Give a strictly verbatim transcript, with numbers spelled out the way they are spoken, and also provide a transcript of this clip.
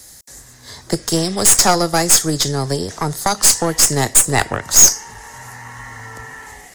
The game was televised regionally on Fox Sports Net's networks.